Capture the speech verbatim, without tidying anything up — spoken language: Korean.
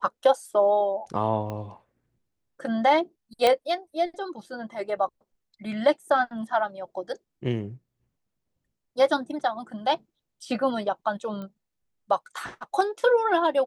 바뀌었어. 아, 근데 예, 예, 예전 보스는 되게 막 릴렉스한 사람이었거든? 응. 예전 팀장은. 근데 지금은 약간 좀 막 다 컨트롤을 하려고